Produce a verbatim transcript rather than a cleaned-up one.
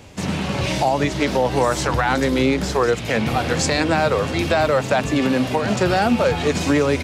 all these people who are surrounding me sort of can understand that or read that, or if that's even important to them, but it's really